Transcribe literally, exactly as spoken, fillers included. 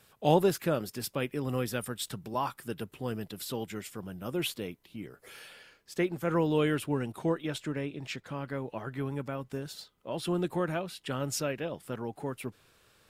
All this comes despite Illinois' efforts to block the deployment of soldiers from another state here. State and federal lawyers were in court yesterday in Chicago arguing about this. Also in the courthouse, John Seidel, federal courts reporter.